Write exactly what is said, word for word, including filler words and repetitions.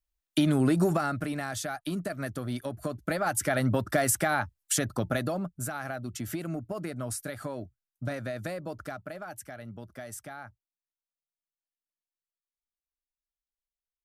Inú ligu vám prináša internetový obchod prevádzkareň bodka es ká. Všetko pre dom, záhradu či firmu pod jednou strechou. w w w bodka prevádzkareň bodka es ká